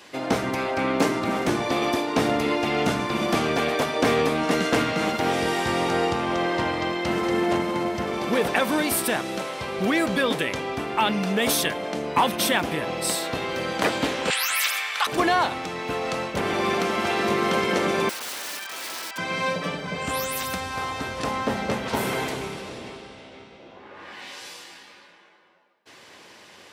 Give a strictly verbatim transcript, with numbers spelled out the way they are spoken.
With every step, we're building a nation of champions. Takbo na!